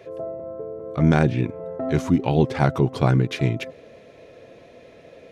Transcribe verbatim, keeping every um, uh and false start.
Imagine if we all tackle climate change